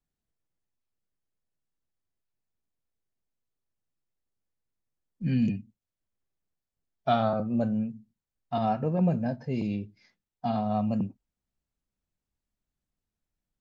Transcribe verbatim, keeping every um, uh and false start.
Ừ. Ờ, mình ờ, đối với mình á, thì ờ, mình